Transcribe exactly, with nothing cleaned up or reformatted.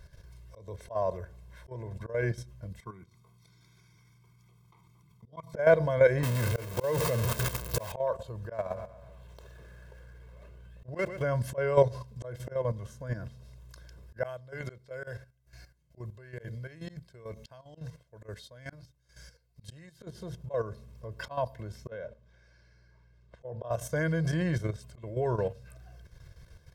of the Father, full of grace and truth. Once Adam and Eve had broken the hearts of God, with them fell, they fell into sin. God knew that there would be a need to atone for their sins. Jesus' birth accomplished that. For by sending Jesus to the world,